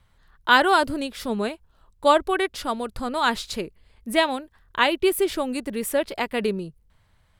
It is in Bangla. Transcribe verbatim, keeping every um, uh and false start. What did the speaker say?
আরও আধুনিক সময়ে, কর্পোরেট সমর্থনও আসছে, যেমন আইটিসি সঙ্গীত রিসার্চ অ্যাকাডেমি।